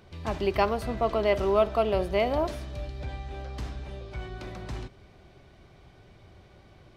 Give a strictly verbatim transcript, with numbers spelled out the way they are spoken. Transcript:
Aplicamos un poco de rubor con los dedos.